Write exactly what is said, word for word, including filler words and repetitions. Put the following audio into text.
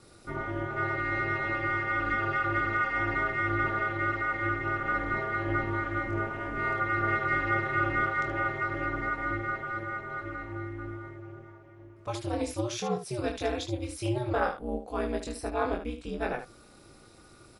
Poštovani slušalci, u večerašnjim visinama u kojima će sa vama biti Ivana